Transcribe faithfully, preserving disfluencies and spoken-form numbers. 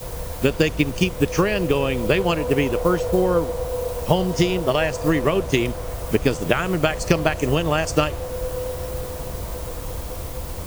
that they can keep the trend going. They want it to be the first four home team, the last three road team, because the Diamondbacks come back and win last night.